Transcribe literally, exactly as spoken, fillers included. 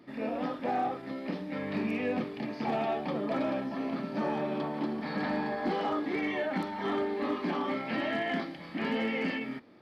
Look out, here beside the rising sun. Down here, Uncle John and me.